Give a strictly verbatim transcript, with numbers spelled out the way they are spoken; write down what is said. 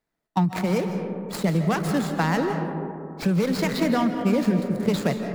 Ancré, je suis allée voir ce cheval, je vais le chercher dans le pré, je le trouve très chouette.